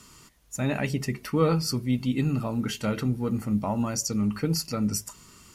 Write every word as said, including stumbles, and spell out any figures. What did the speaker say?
Seine Architektur sowie die Innenraumgestaltung wurden von Baumeistern und Künstlern des